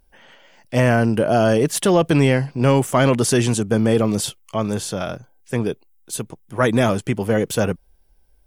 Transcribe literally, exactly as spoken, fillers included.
And uh, it's still up in the air. No final decisions have been made on this on this uh, thing that right now is people very upset about.